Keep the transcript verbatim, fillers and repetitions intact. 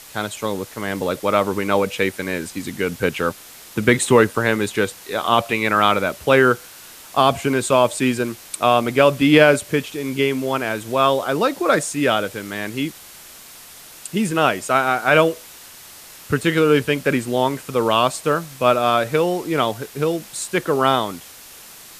kind of struggled with command, but like whatever, we know what Chafin is. He's a good pitcher. The big story for him is just opting in or out of that player option this offseason. Uh, Miguel Diaz pitched in game one as well. I like what I see out of him, man. He he's nice. I I don't particularly think that he's long for the roster, but uh, he'll you know he'll stick around